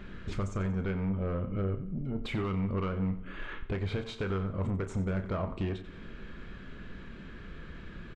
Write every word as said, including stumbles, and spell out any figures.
was da hinter den äh, äh, Türen oder in der Geschäftsstelle auf dem Betzenberg da abgeht.